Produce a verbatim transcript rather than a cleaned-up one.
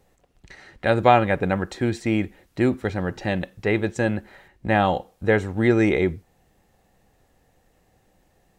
Down at the bottom, we got the number two seed, Duke, versus number ten, Davidson. Now, there's really a